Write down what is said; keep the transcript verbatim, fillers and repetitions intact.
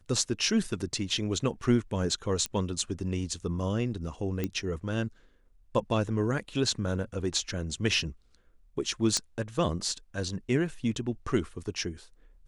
Thus the truth of the teaching was not proved by its correspondence with the needs of the mind and the whole nature of man, but by the miraculous manner of its transmission, which was advanced as an irrefutable proof of the truth,